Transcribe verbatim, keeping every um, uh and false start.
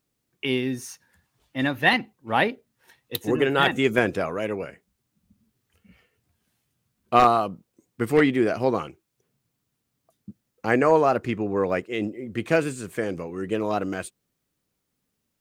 is an event, right? It's We're going to knock the event out right away. Uh, before you do that, hold on. I know a lot of people were like, in because this is a fan vote, we were getting a lot of messages.